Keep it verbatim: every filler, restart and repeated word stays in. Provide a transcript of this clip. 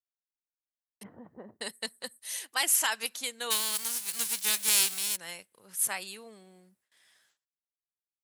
Mas sabe que no, no, no videogame, né? Saiu um.